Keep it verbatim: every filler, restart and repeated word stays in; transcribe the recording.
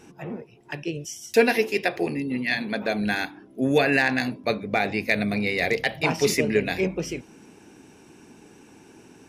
ano eh, against. So nakikita po ninyo yan, Madam, na wala nang pagbalikan na mangyayari at imposible na. Imposible.